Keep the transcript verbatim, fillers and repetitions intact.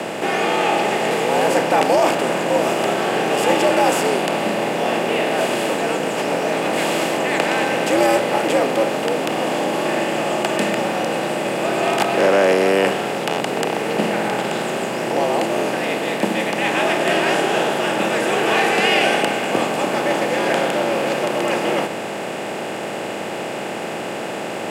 Ah, essa que tá morta? Porra, não sei jogar assim. Adiantou tudo. Pera aí.